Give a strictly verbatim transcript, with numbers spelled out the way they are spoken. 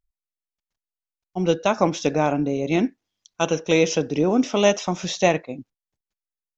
Om de takomst te garandearjen hat it kleaster driuwend ferlet fan fersterking.